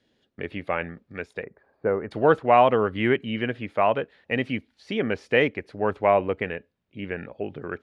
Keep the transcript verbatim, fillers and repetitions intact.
if you find mistakes. So it's worthwhile to review it even if you filed it. And if you see a mistake, it's worthwhile looking at even older